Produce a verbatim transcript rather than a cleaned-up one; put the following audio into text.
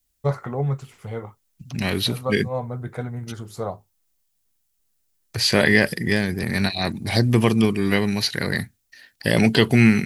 دماغك الام انت مش فاهمها. يعني تحس يوسف بقى ان هو عمال بيتكلم انجلش وبسرعه. بس لا، جا- جامد يعني. انا بحب برضو الراب المصري قوي يعني. هي ممكن اكون